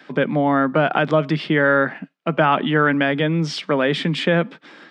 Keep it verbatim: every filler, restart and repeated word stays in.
a bit more, but I'd love to hear about your and Megan's relationship.